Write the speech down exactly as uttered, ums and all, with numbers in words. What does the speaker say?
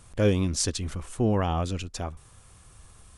going and sitting for four hours at a tavern.